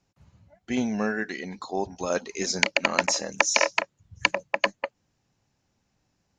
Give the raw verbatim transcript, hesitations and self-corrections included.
Being murdered in cold blood isn't nonsense.